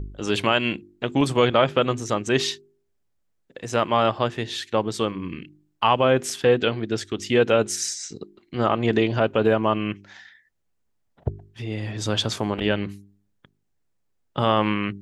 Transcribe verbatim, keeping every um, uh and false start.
Also ich meine, eine gute Work-Life-Balance ist an sich, ich sag mal, häufig, glaube ich, so im Arbeitsfeld irgendwie diskutiert als eine Angelegenheit, bei der man, wie, wie soll ich das formulieren? Ähm,